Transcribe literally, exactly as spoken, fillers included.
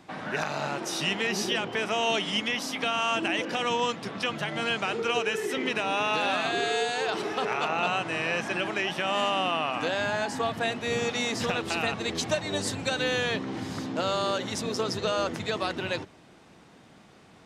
야, 지메시 앞에서 이메시가 날카로운 득점 장면을 만들어냈습니다. 네. 아, 네, 셀레브레이션. 네, 수원 팬들이, 수원 에프씨 팬들이 기다리는 순간을 어, 이승우 선수가 드디어 만들어내고.